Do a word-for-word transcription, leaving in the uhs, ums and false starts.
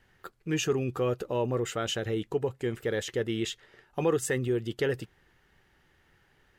műsorunkat a marosvásárhelyi Kobak könyvkereskedés, a Marosszentgyörgyi keleti